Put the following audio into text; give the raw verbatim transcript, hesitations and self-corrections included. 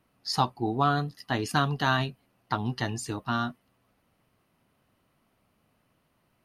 索罟灣第三街等緊小巴